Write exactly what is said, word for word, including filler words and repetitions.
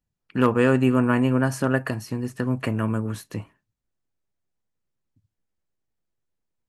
Lo veo y digo, no hay ninguna sola canción de este álbum que no me guste.